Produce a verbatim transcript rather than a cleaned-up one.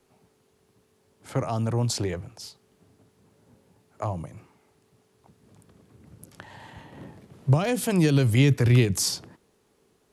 verander ons lewens. Amen. Baie van julle weet reeds